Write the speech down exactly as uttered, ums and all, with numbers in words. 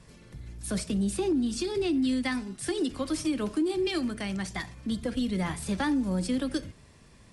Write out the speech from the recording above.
そしてにせんにじゅうねん入団、ついに今年でろくねんめを迎えましたミッドフィールダー背番号じゅうろく